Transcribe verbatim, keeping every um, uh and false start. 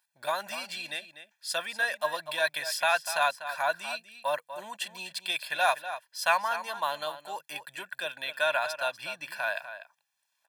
गांधी जी ने सविनय अवज्ञा के साथ साथ खादी और ऊंच नीच के खिलाफ सामान्य मानव को एकजुट करने का रास्ता भी दिखाया।